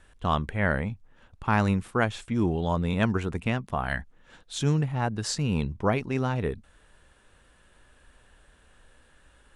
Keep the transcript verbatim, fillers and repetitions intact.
Tom Perry, piling fresh fuel on the embers of the campfire, soon had the scene brightly lighted.